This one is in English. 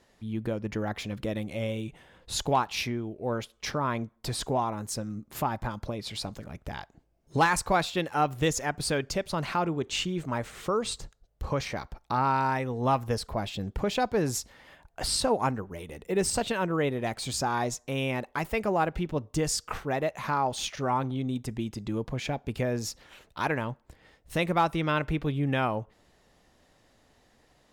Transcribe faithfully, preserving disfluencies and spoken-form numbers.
you go the direction of getting a squat shoe or trying to squat on some five pound plates or something like that. Last question of this episode, tips on how to achieve my first push-up. I love this question. Push-up is so underrated. It is such an underrated exercise, and I think a lot of people discredit how strong you need to be to do a push-up because, I don't know, think about the amount of people you know